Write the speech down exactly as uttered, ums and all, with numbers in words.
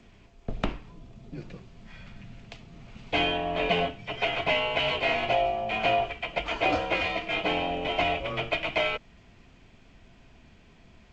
Ya está.